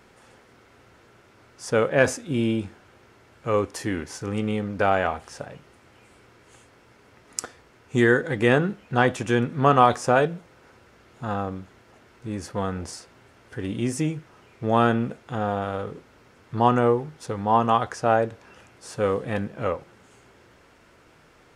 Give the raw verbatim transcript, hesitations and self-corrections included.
So S e O two, selenium dioxide. Here again, nitrogen monoxide. Um, these ones pretty easy. One uh, mono, so monoxide, so N O.